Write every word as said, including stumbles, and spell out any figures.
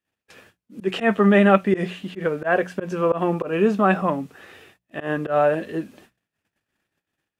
the camper may not be, you know, that expensive of a home, but it is my home, and uh, it